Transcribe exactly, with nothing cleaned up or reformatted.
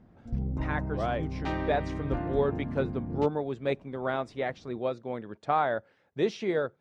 Packers' right. future bets from the board because the rumor was making the rounds he actually was going to retire. This year,